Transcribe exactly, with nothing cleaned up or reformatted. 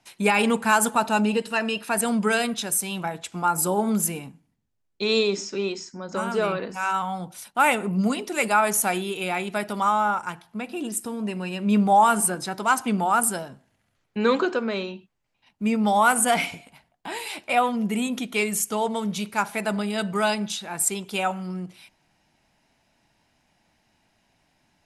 E aí, no caso, com a tua amiga, tu vai meio que fazer um brunch, assim, vai, tipo, umas onze. Isso, isso, umas Ah, onze horas. legal. Ah, é muito legal isso aí. E aí vai tomar. a- Como é que eles tomam de manhã? Mimosa. Já tomaste mimosa? Nunca tomei. Mimosa é um drink que eles tomam de café da manhã brunch, assim, que é um